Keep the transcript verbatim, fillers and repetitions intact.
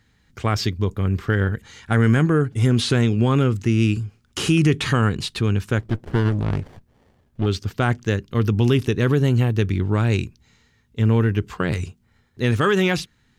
classic book on prayer. I remember him saying one of the key deterrents to an effective prayer life was the fact that, or the belief that everything had to be right in order to pray. And if everything else